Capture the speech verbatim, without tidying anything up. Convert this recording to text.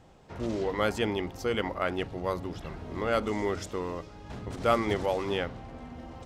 по наземным целям, а не по воздушным. Но я думаю, что в данной волне